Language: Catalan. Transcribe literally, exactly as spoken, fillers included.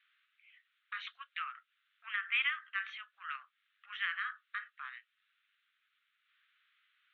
Escut d'or, una pera del seu color, posada en pal.